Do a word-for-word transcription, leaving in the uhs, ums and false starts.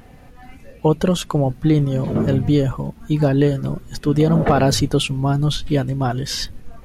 Otros como Plinio el Viejo y Galeno estudiaron parásitos humanos y animales.